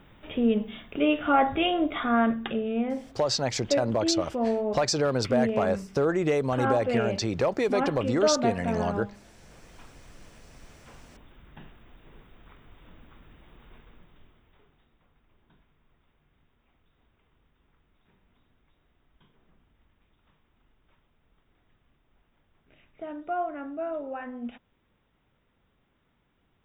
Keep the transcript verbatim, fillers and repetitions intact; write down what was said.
Recording time is plus an extra ten bucks off. Plexiderm is backed by a thirty day money-back guarantee. Don't be a victim of your skin any longer. Sample number one.